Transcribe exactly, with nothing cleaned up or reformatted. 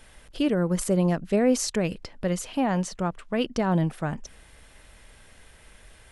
Peter was sitting up very straight, but his hands dropped right down in front.